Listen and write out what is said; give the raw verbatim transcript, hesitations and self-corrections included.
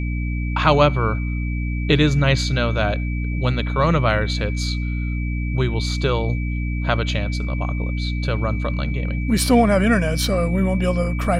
However, it is nice to know that when the coronavirus hits, we will still have a chance in the apocalypse to run Frontline Gaming. We still won't have internet, so we won't be able to cry